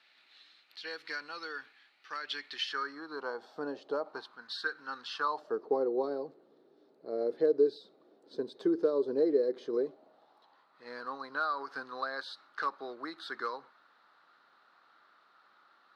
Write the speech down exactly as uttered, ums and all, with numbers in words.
Today I've got another project to show you that I've finished up. It's been sitting on the shelf for quite a while. Uh, I've had this since two thousand eight actually, and only now within the last couple of weeks ago